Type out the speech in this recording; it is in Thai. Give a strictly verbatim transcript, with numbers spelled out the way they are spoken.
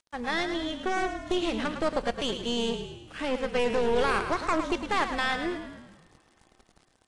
ก่อนหน้านี้ก็ที่เห็นทำตัวปกติดีใครจะไปรู้ล่ะว่าเขาคิดแบบนั้น